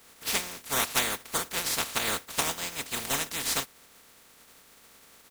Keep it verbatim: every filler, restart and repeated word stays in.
for a higher purpose, a higher calling, if you want to do something